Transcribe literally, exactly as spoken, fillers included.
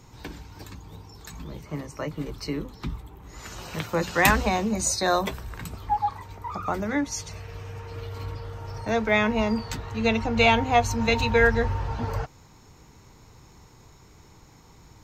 White hen is liking it too. And of course, brown hen is still up on the roost. Hello, brown hen. You gonna come down and have some veggie burger?